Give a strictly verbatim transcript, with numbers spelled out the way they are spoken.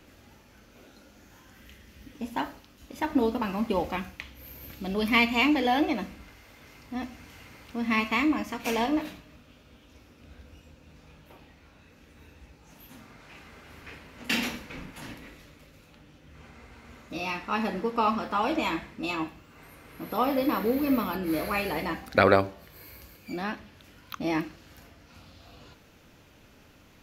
Cái sóc, cái sóc nuôi có bằng con chuột à. Mình nuôi hai tháng tới lớn vậy nè. Đó. Nuôi hai tháng mà sóc tới lớn đó. Nè, coi hình của con hồi tối nè, mèo. Hồi tối đến nào bú cái màn hình để quay lại nè. Đâu đâu. Đó. Nè.